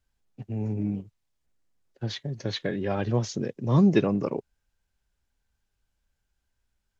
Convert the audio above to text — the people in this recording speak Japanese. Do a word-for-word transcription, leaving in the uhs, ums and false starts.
うん。確かに確かに。いや、ありますね。なんでなんだろ